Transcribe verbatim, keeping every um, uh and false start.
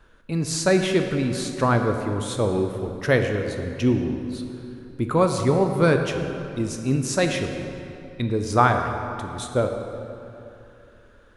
Insatiably striveth your soul for treasures and jewels, because your virtue is insatiable in desiring to bestow.